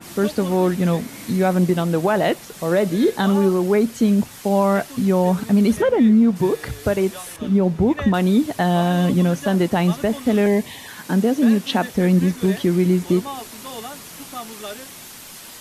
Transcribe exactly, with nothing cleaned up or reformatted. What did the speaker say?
First of all, you know, you haven't been on the wallet already, and we were waiting for your, I mean, it's not a new book, but it's your book, Money, uh, you know, Sunday Times bestseller. And there's a new chapter in this book. You released it